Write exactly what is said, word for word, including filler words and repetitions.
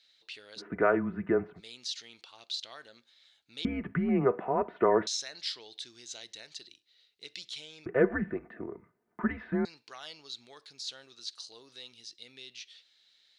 purist, the guy who's against mainstream pop stardom, made being a pop star central to his identity. It became everything to him. Pretty soon, Brian was more concerned with his clothing, his image.